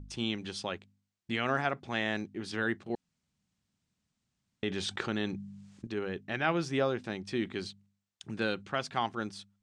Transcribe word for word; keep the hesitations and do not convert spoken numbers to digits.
team just like the owner had a plan. It was very poor. They just couldn't do it. And that was the other thing too, because the press conference